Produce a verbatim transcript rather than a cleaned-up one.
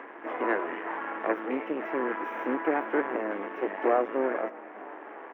Him, as we continue to seek after Him together.